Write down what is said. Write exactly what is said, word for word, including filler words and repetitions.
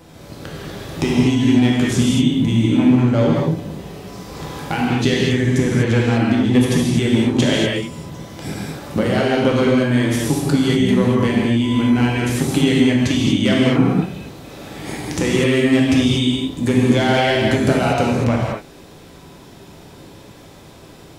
technique yu nekk fii di Mamadou Ndaw ànd ceeg directeur régional bi ñu def ci liggéey bu mucc ayib ba yàlla dogal na ne fukk yeeg juróom-benn yi mën naa ne fukk yeeg ñett yi yem na te yeneen ñett yi gën ngaa yàgg talaata bu bat